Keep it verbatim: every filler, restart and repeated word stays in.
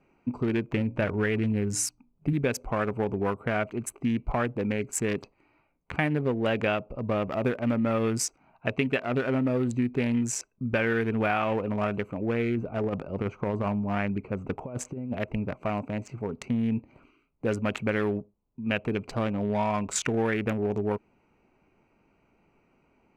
included think that raiding is the best part of World of Warcraft. It's the part that makes it kind of a leg up above other M M Os. I think that other M M Os do things better than WoW in a lot of different ways. I love Elder Scrolls Online because of the questing. I think that Final Fantasy fourteen does a much better method of telling a long story than World of Warcraft.